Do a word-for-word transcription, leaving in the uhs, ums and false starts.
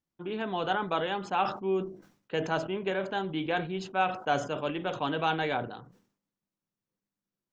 تنبیه مادرم برایم سخت بود که تصمیم گرفتم دیگر هیچ وقت دست خالی به خانه برنگردم.